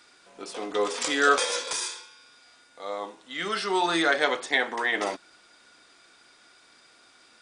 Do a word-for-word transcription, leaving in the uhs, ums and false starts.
This one goes here. Um, usually I have a tambourine on.